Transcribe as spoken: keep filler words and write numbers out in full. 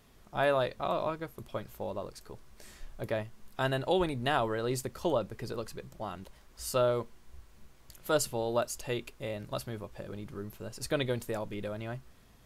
I like, I'll, I'll go for zero point four, that looks cool. Okay, and then all we need now really is the colour because it looks a bit bland. So, first of all, let's take in, let's move up here, we need room for this. It's going to go into the albedo anyway.